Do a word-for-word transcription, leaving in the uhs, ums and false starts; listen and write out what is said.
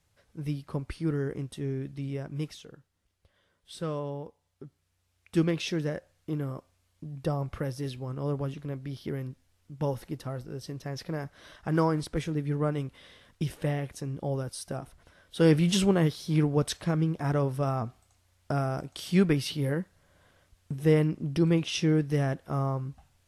the computer into the uh, mixer. So do make sure that, you know, don't press this one, otherwise you're gonna be hearing both guitars at the same time. It's kind of annoying, especially if you're running effects and all that stuff. So if you just want to hear what's coming out of uh, uh, Cubase here, then do make sure that um,